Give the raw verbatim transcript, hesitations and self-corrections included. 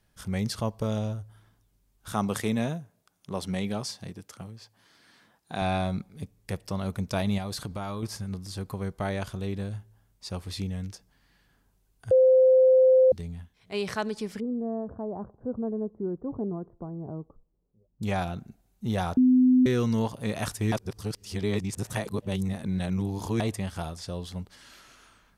gemeenschap uh, gaan beginnen. Las Megas heet het trouwens. Um, ik heb dan ook een tiny house gebouwd. En dat is ook alweer een paar jaar geleden. Zelfvoorzienend. Uh, dingen. En je gaat met je vrienden, ga je eigenlijk terug naar de natuur, toch? In Noord-Spanje ook? Ja, ja. Heel nog, echt heel terug. Dat ga ik ook bij een, een, een goede tijd in gaat zelfs. Want